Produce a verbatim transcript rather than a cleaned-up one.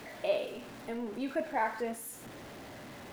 A. And you could practice